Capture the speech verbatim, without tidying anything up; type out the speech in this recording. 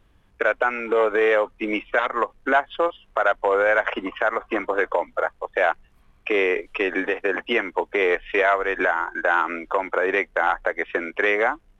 tratando de optimizar los plazos para poder agilizar los tiempos de compra. O sea, que, que desde el tiempo que se abre la, la compra directa hasta que se entrega,